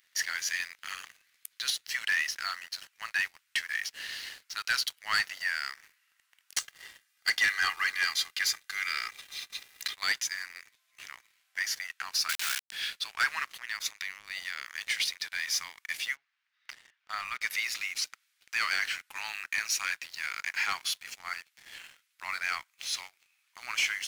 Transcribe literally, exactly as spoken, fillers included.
these guys in um, just a few days. I mean, just one day or two days. So that's why the uh, I get them out right now, so get some good uh, lights and, you know, basically outside time. So I want to point out something really uh, interesting today. So if you uh, look at these leaves, they are actually grown inside the uh, house before I brought it out. So I want to show you